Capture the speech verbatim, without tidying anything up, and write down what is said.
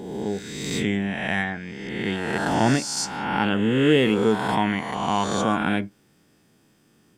and comic, and a really good comic also, and a